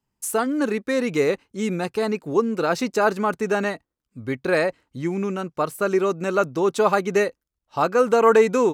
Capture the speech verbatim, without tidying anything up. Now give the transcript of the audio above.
ಸಣ್ಣ್ ರಿಪೇರಿಗೆ ಈ ಮೆಕ್ಯಾನಿಕ್ ಒಂದ್ರಾಶಿ ಚಾರ್ಜ್ ಮಾಡ್ತಿದಾನೆ, ಬಿಟ್ರೆ ಇವ್ನು ನನ್ ಪರ್ಸಲ್ಲಿರೋದ್ನೆಲ್ಲ ದೋಚೋ ಹಾಗಿದೆ. ಹಗಲ್ ದರೋಡೆ ಇದು!